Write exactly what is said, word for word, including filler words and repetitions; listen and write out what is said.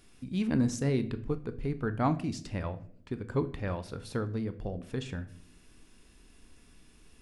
He even essayed to put the paper donkey's tail to the coattails of Sir Leopold Fischer.